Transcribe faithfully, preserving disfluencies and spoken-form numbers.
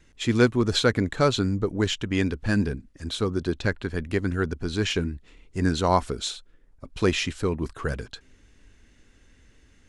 She lived with a second cousin but wished to be independent, and so the detective had given her the position in his office, a place she filled with credit.